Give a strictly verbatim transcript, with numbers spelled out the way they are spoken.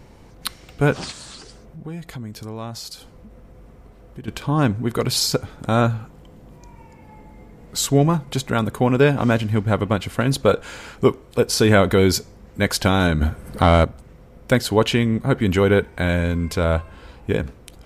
But we're coming to the last bit of time. We've got a uh, Swarmer just around the corner there. I imagine he'll have a bunch of friends, but look, let's see how it goes next time. Uh, thanks for watching. I hope you enjoyed it, and uh, yeah,